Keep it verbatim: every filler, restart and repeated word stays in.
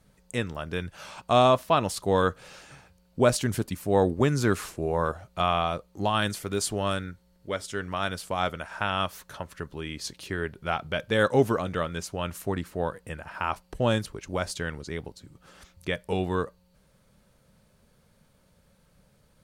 in London. Uh, final score, Western fifty-four, Windsor four. Uh, lines for this one, Western minus five and a half, comfortably secured that bet there. Over under on this one, forty-four and a half points, which Western was able to get over